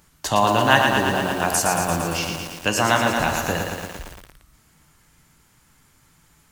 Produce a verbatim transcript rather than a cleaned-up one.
تا حالا ندیده بودم اینقدر سرحال باشی. بزنم به تخته.